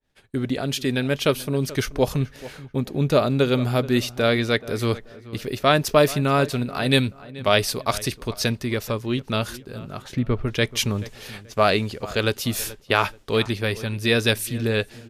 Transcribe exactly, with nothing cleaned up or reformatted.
über die anstehenden Matchups von uns gesprochen und unter anderem habe ich da gesagt, also ich, ich war in zwei Finals und in einem war ich so achtzig-prozentiger Favorit nach, äh, nach Sleeper Projection und es war eigentlich auch relativ, ja, deutlich, weil ich dann sehr, sehr viele